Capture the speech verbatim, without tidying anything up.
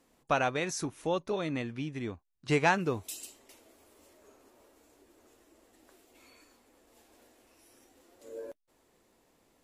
para ver su foto en el vidrio. Llegando.